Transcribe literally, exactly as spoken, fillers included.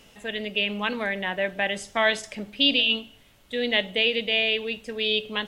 foot in the game one way or another. But as far as competing, doing that day to day, week to week, month